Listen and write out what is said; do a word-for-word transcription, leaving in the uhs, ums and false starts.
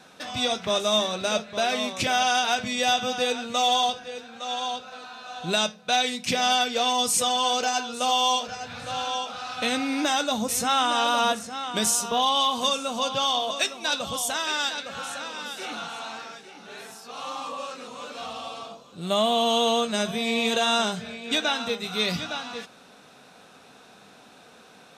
بیاد بالا. لبیک ابی عبدالله لبیک یا سار الله ان الحسین مصباح الهدى ان الحسین لا نظیره. یه بنده دیگه